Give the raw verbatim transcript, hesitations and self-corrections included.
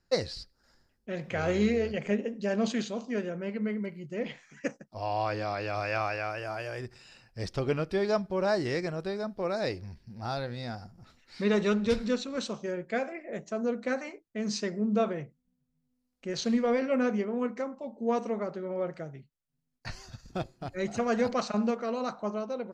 es. El Cádiz, Eh, es que ya no soy socio, ya me, me, me quité. Ay, ay, ay, ay, ay, ay, ay. Esto que no te oigan por ahí, ¿eh? Que no te oigan por ahí. Madre mía. Mira, yo, yo, yo soy socio del Cádiz, estando el Cádiz en segunda B, que eso no iba a verlo nadie. Vemos el campo, cuatro gatos y vamos a ver Cádiz. Ahí estaba yo pasando calor a las cuatro de la tarde.